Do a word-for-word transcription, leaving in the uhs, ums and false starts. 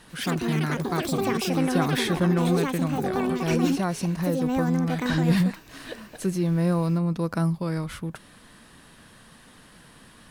上台拿着话筒讲十分钟的这种聊，来一下心态就崩了，感觉自己没有那么多干货要输出。